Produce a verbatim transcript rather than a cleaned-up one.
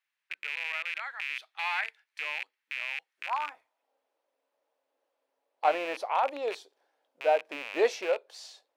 Bill O'Reilly dot com, because I don't know why. I mean, it's obvious that the bishops